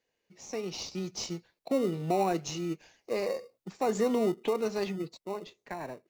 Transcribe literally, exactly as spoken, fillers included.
sem cheat, com mod, é, fazendo todas as missões. Cara,